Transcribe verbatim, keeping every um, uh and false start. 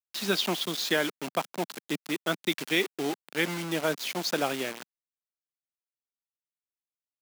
cotisations sociales ont par contre été intégrées aux rémunérations salariales.